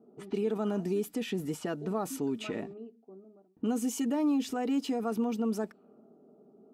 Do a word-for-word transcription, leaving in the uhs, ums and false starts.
Зарегистрировано двести шестьдесят два случая. На заседании шла речь о возможном заказе